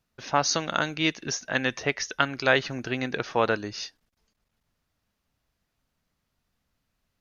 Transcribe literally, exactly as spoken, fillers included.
Fassung angeht, ist eine Textangleichung dringend erforderlich.